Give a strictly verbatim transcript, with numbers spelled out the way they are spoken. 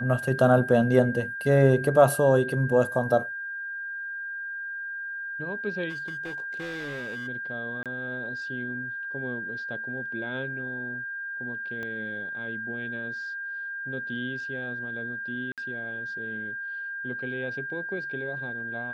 no estoy tan al pendiente. ¿Qué, qué pasó y qué me podés contar? No, pues he visto un poco que el mercado ha así un- como está como plano, como que hay buenas noticias, malas noticias. Eh, lo que leí hace poco es que le bajaron la,